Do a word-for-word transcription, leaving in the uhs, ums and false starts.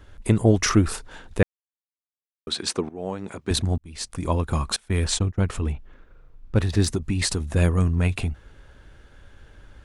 In all truth, there is the roaring, abysmal beast the oligarchs fear so dreadfully, but it is the beast of their own making.